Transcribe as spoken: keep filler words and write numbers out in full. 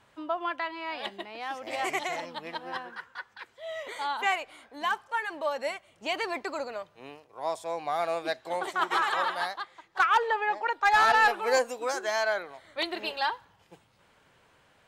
நம்ப மாட்டாங்கயா என்னையா அப்படியா சரி லவ் பண்ணும்போது எதை விட்டு கொடுக்கணும் ரோசம் மானம் வெக்கம் சூடு சொர்ண கால்ல விழ கூட தயாரா இருக்கணும் விழுது கூட தயாரா இருக்கணும் விழுந்திருக்கீங்களா